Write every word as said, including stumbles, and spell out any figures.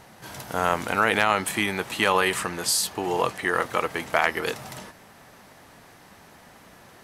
Um, and right now I'm feeding the P L A from this spool up here. I've got a big bag of it.